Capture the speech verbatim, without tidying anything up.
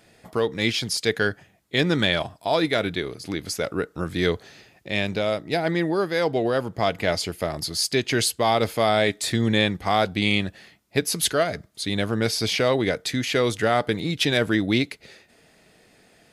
Rope Nation sticker in the mail. All you got to do is leave us that written review. And uh, yeah, I mean, we're available wherever podcasts are found. So Stitcher, Spotify, TuneIn, Podbean. Hit subscribe so you never miss a show. We got two shows dropping each and every week.